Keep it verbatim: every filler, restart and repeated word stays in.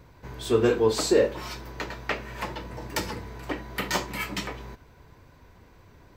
so that it will sit.